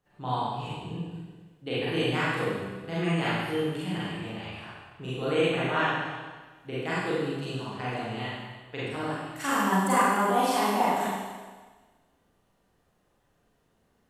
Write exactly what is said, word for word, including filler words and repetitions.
มองเห็นเด็กนักเรียนยากจนได้แม่นยำขึ้นแค่ไหนยังไงครับมีตัวเลขไหมว่าเด็กยากจนจริงๆของไทยตอนนี้เป็นเท่าไหร่ค่ะหลังจากเราได้ใช้แบบ